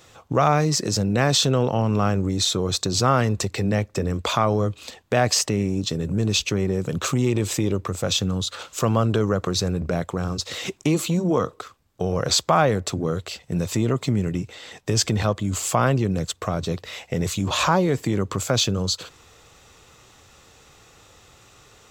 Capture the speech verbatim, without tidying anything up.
Rise is a national online resource designed to connect and empower backstage and administrative and creative theater professionals from underrepresented backgrounds. If you work or aspire to work in the theater community, this can help you find your next project. And if you hire theater professionals,